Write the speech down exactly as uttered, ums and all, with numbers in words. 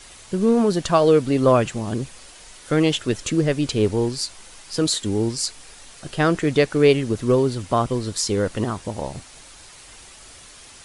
The room was a tolerably large one, furnished with two heavy tables, some stools, a counter decorated with rows of bottles of syrup and alcohol.